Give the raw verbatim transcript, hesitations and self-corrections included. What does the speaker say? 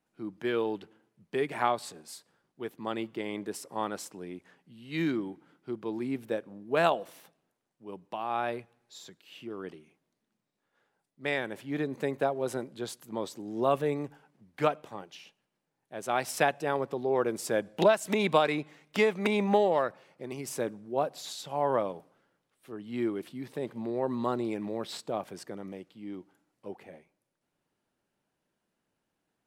who build big houses with money gained dishonestly, you who believe that wealth will buy security. Man, if you didn't think that wasn't just the most loving gut punch, as I sat down with the Lord and said, bless me, buddy, give me more. And he said, what sorrow for you if you think more money and more stuff is going to make you okay.